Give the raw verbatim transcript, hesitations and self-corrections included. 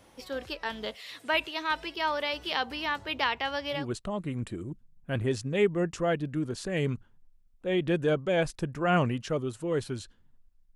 Store के अंदर। But यहाँ पे क्या हो रहा है कि अभी यहाँ पे डाटा वगैरह was talking to and his neighbor tried to do the same. They did their best to drown each other's voices.